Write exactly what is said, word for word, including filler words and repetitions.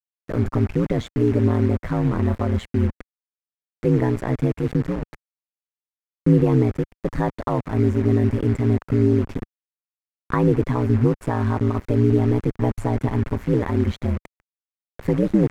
und Computerspielgemeinde kaum eine Rolle spielt. Den ganz alltäglichen Tod. Mediamatic betreibt auch eine sogenannte Internet-Community. Einige tausend Nutzer haben auf der Mediamatic-Webseite ein Profil eingestellt. Verglichen mit